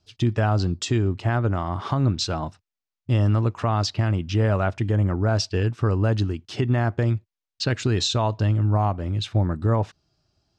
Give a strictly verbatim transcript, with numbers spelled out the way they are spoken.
two thousand two, Kavanaugh hung himself in the La Crosse County Jail after getting arrested for allegedly kidnapping, sexually assaulting, and robbing his former girlfriend.